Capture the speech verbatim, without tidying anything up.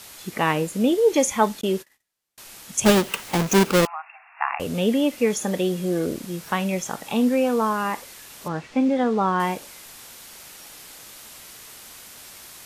you guys, maybe just helped you take a deeper look inside. Maybe if you're somebody who you find yourself angry a lot or offended a lot,